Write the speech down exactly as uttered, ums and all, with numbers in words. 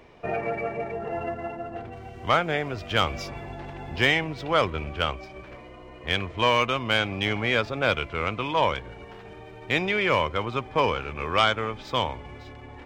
My name is Johnson, James Weldon Johnson. In Florida, men knew me as an editor and a lawyer. In New York, I was a poet and a writer of songs.